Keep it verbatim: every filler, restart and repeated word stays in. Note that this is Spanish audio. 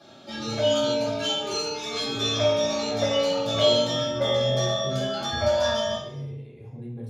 Eh, es una inversión